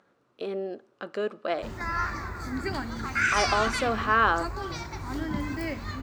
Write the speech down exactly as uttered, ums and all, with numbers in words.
in a good way. I also have